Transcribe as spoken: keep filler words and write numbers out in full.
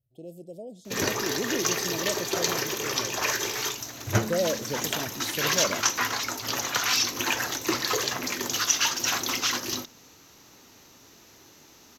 które wydawało się, że nie lepiej długo i więcej nagrała to stanie te, że to są jakieś serwera.